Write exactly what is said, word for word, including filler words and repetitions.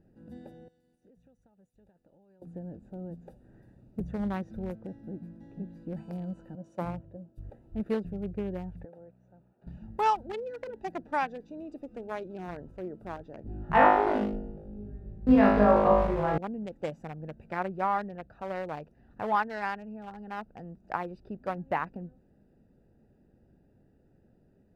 It's real soft. It's still got the oils in it, so it's it's real nice to work with. It keeps your hands kind of soft and it feels really good afterwards. So. Well, when you're going to pick a project, you need to pick the right yarn for your project. I don't really, you know, go, oh, well, I want to knit this, and I'm going to pick out a yarn and a color. Like, I wander around in here long enough, and I just keep going back and